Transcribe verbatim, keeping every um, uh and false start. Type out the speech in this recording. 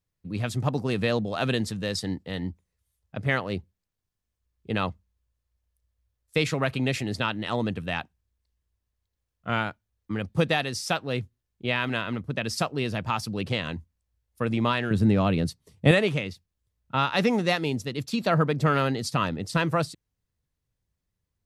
We have some publicly available evidence of this, and, and apparently, you know, facial recognition is not an element of that. Uh, I'm going to put that as subtly. Yeah, I'm going I'm to put that as subtly as I possibly can for the minors in the audience. In any case, uh, I think that that means that if teeth are her big turn on, it's time. It's time for us to